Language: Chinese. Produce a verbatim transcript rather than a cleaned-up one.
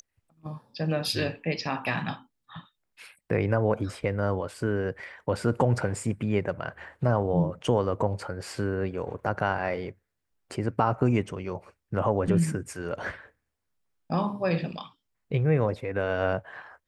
哦，真的嗯。是被榨干了。对，那我以前呢，我是我是工程系毕业的嘛，那我嗯做了工程师有大概其实八个月左右，然后我就辞嗯，职了。然后为什么？因为我觉得